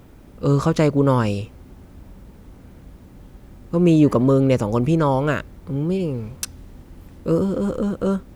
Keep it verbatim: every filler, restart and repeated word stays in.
เออเข้าใจกูหน่อยก็มีอยู่กับมึงเนี่ยสองคนพี่น้องอ่ะมึงไม่เออเออเออเออ